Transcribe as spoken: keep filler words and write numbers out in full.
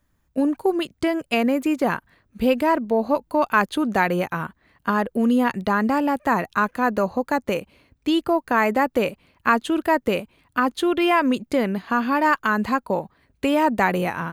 ᱩᱱᱠᱩ ᱢᱤᱫᱴᱟᱝ ᱮᱱᱮᱡᱤᱡᱟᱜ ᱵᱷᱮᱜᱟᱨ ᱵᱚᱦᱚᱜ ᱠᱚ ᱟᱹᱪᱩᱨ ᱫᱟᱲᱮᱭᱟᱜᱼᱟ ᱟᱨ ᱩᱱᱤᱭᱟᱜ ᱰᱟᱸᱰᱟ ᱞᱟᱛᱟᱨ ᱟᱠᱟ ᱫᱚᱦᱚ ᱠᱟᱛᱮ ᱛᱤ ᱠᱚ ᱠᱟᱭᱫᱟ ᱛᱮ ᱟᱹᱪᱩᱨ ᱠᱟᱛᱮ ᱟᱹᱪᱩᱨ ᱨᱮᱭᱟᱜ ᱢᱤᱫᱴᱟᱝ ᱦᱟᱦᱟᱲᱟ ᱟᱸᱫᱷᱟ ᱠᱚ ᱛᱮᱭᱟᱨ ᱫᱟᱲᱮᱭᱟᱜᱼᱟ ᱾